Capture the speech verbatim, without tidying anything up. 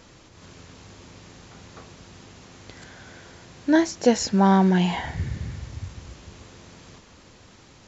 настя с мамой